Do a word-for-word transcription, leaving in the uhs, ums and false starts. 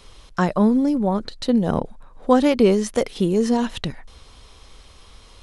I only want to know what it is that he is after.